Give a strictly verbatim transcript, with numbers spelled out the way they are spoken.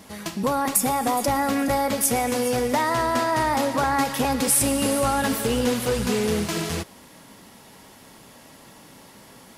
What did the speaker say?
What have I done that you tell me a lie? Why can't you see what I'm feeling for you?